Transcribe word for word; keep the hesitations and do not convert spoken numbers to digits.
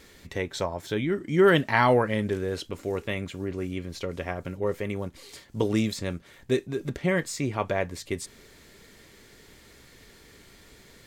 takes off. So you're you're an hour into this before things really even start to happen, or if anyone believes him. The the, the parents see how bad this kid's.